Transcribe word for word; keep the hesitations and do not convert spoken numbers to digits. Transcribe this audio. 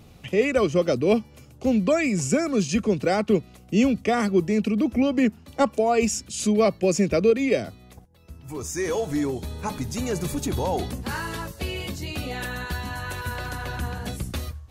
Ferreira, ao jogador, com dois anos de contrato e um cargo dentro do clube após sua aposentadoria. Você ouviu Rapidinhas do Futebol.